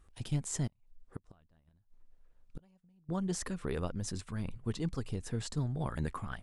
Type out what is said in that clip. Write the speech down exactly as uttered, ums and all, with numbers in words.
I can't say, replied Diana, but I have made one discovery about Missus Vrain which implicates her still more in the crime.